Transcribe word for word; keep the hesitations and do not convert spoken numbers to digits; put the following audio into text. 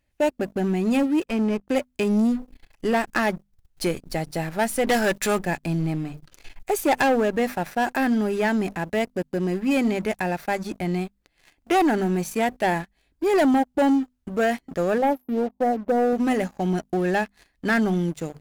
ƒe kpekpeme nye wuiene kple enyi la adze dzadza va se ɖe ɣetrɔ ga ene me. Esia awɔe be fafa anɔ yame abe kpekpeme wuiene ɖe alafa dzi ene. Ɖe nɔnɔme sia ta, míele mɔ kpɔm be dɔwɔla siwo ƒe dɔwo mele xɔme o la nanɔ ŋudzɔ.